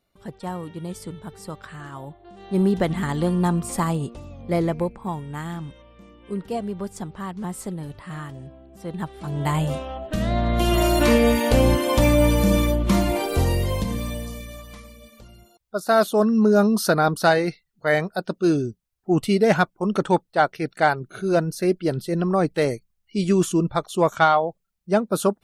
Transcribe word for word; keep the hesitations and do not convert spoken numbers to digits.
เขาเจ้าอยู่ในศูนย์พักชั่วคราวยังมีปัญหาเรื่องน้ำใช้และระบบห้องน้ำอุ่นแก้มีบทสัมภาษณ์มาเสนอทานเชิญรับฟังได้ประชาชนเมืองสนามไซแขวงอัตตปือผู้ที่ได้รับผลกระทบจากเหตุการณ์เขื่อนเซเปียนเซนน้ำน้อยแตกที่อยู่ศูนย์พักชั่วคราวยังประสบ